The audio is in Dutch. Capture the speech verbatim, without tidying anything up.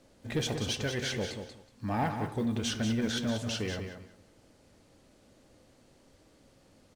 De kist had een sterk slot, maar we konden de scharnieren snel verseren.